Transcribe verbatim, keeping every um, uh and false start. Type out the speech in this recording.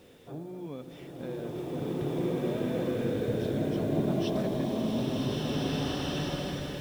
Ou heu, heu, j'entends un marche très, très